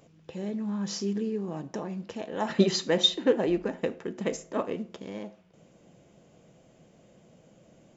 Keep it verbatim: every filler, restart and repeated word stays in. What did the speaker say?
can what silly what dog and cat lah you special lah you go and hybridise dog and cat